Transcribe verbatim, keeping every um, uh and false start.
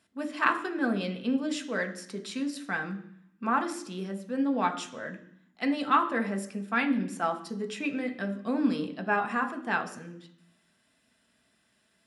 With half a million English words to choose from, modesty has been the watchword, and the author has confined himself to the treatment of only about half a thousand.